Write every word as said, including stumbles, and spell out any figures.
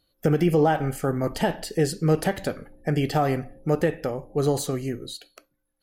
The medieval Latin for motet is motectum, and the Italian motetto was also used.